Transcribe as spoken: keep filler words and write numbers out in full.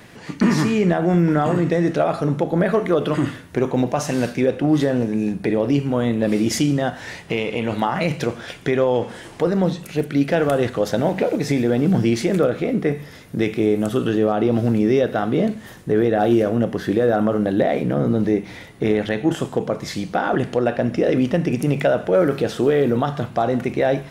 Y sí, en algún, algún intendente trabajan un poco mejor que otros, pero como pasa en la actividad tuya, en el periodismo, en la medicina, eh, en los maestros, pero podemos replicar varias cosas, ¿no? Claro que sí, le venimos diciendo a la gente de que nosotros llevaríamos una idea también de ver ahí una posibilidad de armar una ley, ¿no? Donde eh, recursos coparticipables por la cantidad de habitantes que tiene cada pueblo, que a su vez lo más transparente que hay